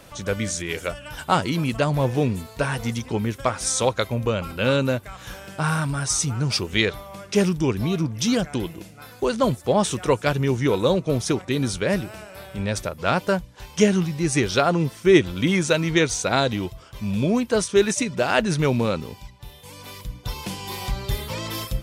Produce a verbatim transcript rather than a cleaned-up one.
da Bezerra. Aí me dá uma vontade de comer paçoca com banana. Ah, mas se não chover, quero dormir o dia todo, pois não posso trocar meu violão com seu tênis velho. E nesta data, quero lhe desejar um feliz aniversário. Muitas felicidades, meu mano!